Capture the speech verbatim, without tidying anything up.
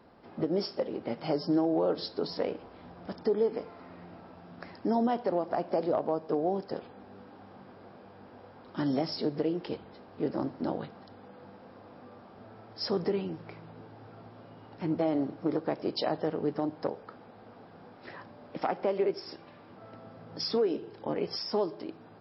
the mystery that has no words to say, but to live it. No matter what I tell you about the water, unless you drink it, you don't know it. So drink. And then we look at each other, we don't talk. If I tell you it's sweet or it's salty,